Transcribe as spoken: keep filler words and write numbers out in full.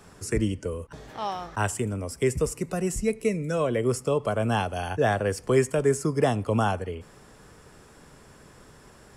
Lucerito, oh. haciéndonos gestos que parecía que no le gustó para nada la respuesta de su gran comadre.